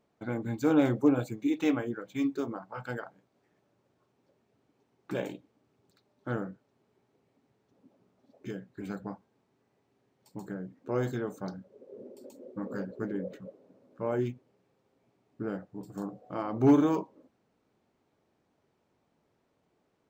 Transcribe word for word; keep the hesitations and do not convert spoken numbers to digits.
L'attenzione è buona, sentite, ma io lo sento, ma fa cagare. Play. Allora. Che è? Questa qua. Ok, poi che devo fare? Ok, qua dentro. Poi... Cos'è? Ah, burro.